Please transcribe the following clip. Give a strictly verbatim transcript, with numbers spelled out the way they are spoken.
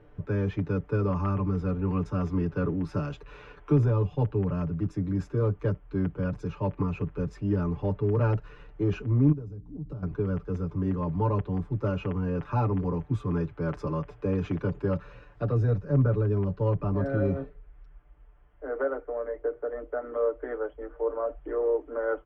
Teljesítetted a háromezer-nyolcszáz méter úszást. Közel hat órát bicikliztél, kettő perc és hat másodperc hiány hat órát, és mindezek után következett még a maratonfutás, amelyet három óra huszonegy perc alatt teljesítettél. Hát azért ember legyen a talpán, aki... Beleszólnék, ez szerintem téves információ, mert